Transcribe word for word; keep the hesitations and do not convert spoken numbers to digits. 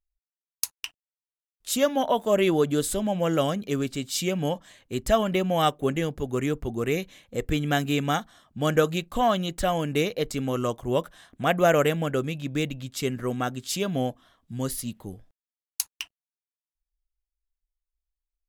Chiemo ok oriwo josomo molony e weche chiemo e taonde moa kuonde mopogore opogore e piny mangima mondo gikony taonde e timo lokruok madwarore mondo omi gibed gi chenro mag chiemo mosiko.